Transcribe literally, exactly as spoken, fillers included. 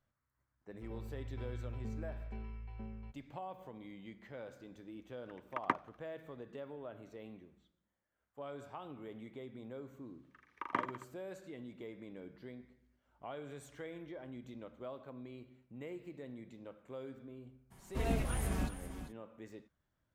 Then he will say to those on his left, Depart from you, you cursed, into the eternal fire, prepared for the devil and his angels. For I was hungry, and you gave me no food. I was thirsty, and you gave me no drink. I was a stranger, and you did not welcome me, naked, and you did not clothe me, sick, and you did not visit.